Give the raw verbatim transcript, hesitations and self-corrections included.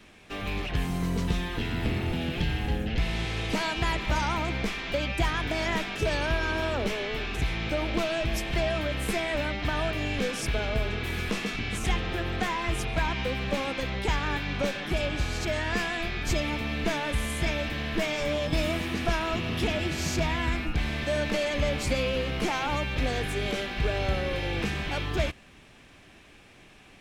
Come nightfall, they don their clothes. The woods fill with ceremonial smoke. Sacrifice brought before the convocation. Chant the sacred invocation. The village they call Pleasant Row. A place